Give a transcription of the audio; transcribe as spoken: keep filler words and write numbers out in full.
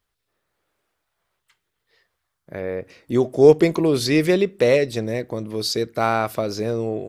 E o corpo, inclusive, ele pede, né? Quando você está fazendo